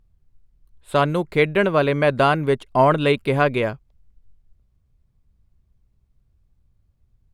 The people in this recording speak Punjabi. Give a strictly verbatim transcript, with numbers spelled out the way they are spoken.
ਸਾਨੂੰ ਖੇਡਣ ਵਾਲੇ ਮੈਦਾਨ ਵਿਚ ਆਉਣ ਲਈ ਕਿਹਾ ਗਿਆ.